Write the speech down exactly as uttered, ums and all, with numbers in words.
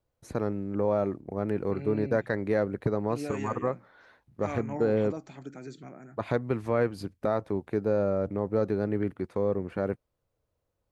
مثلا اللي هو المغني الأردني ده امم. كان جه قبل كده مصر يا يا مرة. يا اه، انا بحب هو حضرت حفله عزيز مرقه انا. بحب الفايبز بتاعته وكده، ان هو بيقعد يغني بالجيتار ومش عارف